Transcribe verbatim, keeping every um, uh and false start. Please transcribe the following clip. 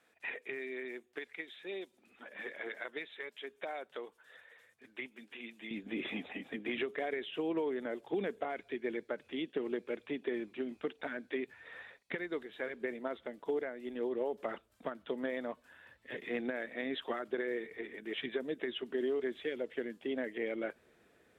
Eh, perché se eh, avesse accettato di, di, di, di, di giocare solo in alcune parti delle partite o le partite più importanti, credo che sarebbe rimasto ancora in Europa, quantomeno in, in squadre decisamente superiori sia alla Fiorentina che alla